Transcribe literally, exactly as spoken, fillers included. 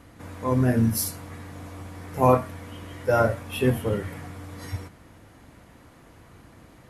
Omens, thought the shepherd.